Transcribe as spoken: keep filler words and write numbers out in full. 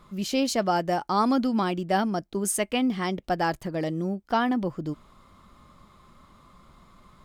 ವಿಶೇಷವಾದ ಆಮದು ಮಾಡಿದ ಮತ್ತು ಸೆಕೆಂಡ್ ಹ್ಯಾಂಡ್ ಪದಾರ್ಥಗಳನ್ನು ಕಾಣಬಹುದು.